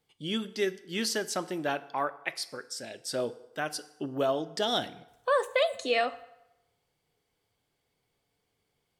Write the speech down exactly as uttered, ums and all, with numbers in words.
You did. You said something that our expert said, so that's well done. Oh, thank you.